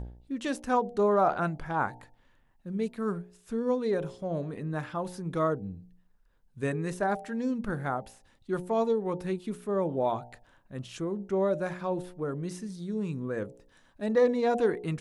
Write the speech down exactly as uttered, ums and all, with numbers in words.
You just help Dora unpack and make her thoroughly at home in the house and garden. Then this afternoon, perhaps, your father will take you for a walk and show Dora the house where Missus Ewing lived and any other interesting